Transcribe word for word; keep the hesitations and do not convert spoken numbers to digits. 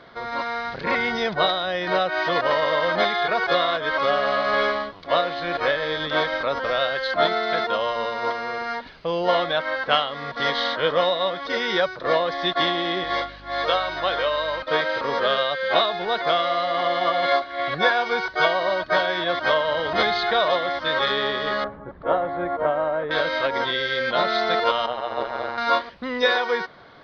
Принимай на слоне, красавица, в ожерелье прозрачных озер. Ломят тамки широкие просеки, самолеты кружат в облаках. Невысокое солнышко осени зажигает огни на штыках. Невысокое